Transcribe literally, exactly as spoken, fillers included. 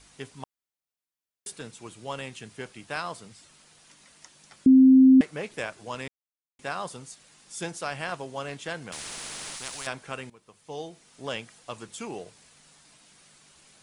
if my distance was one inch and fifty thousandths, I might make that one inch and fifty thousandths since I have a one inch end mill. That way I'm cutting with the full length of the tool